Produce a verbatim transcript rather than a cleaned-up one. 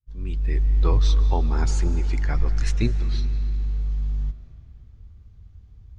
Admite dos o más significados distintos.